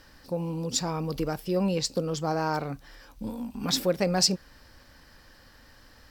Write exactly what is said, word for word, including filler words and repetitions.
con mucha motivación y esto nos va a dar más fuerza y más